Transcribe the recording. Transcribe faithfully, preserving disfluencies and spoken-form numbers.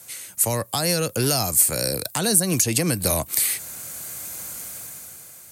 For Your Love. Ale zanim przejdziemy do